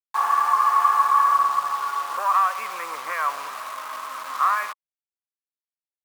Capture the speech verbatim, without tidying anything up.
For our evening hymn, I